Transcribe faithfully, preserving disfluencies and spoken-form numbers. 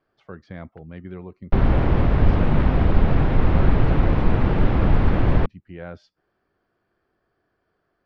for example. Maybe they're looking for D P S.